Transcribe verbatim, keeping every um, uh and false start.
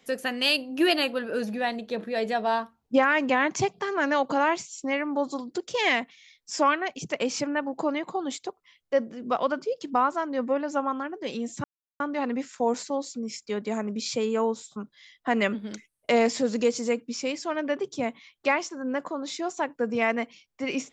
Yoksa neye güvenerek böyle bir özgüvenlik yapıyor acaba? Ya gerçekten hani o kadar sinirim bozuldu ki. Sonra işte eşimle bu konuyu konuştuk. De- O da diyor ki bazen diyor böyle zamanlarda diyor insan diyor hani bir force olsun istiyor diyor. Hani bir şey olsun. Hani Hı hı. e, sözü geçecek bir şey. Sonra dedi ki gerçekten ne konuşuyorsak dedi yani dir-